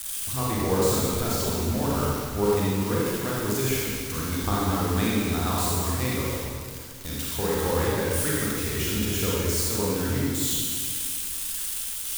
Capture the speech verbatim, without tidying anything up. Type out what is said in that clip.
Hobby horse and pestle and mortar were in great requisition during the time I remained in the house of Marheyo, and Korikori had frequent occasion to show his skill in their use.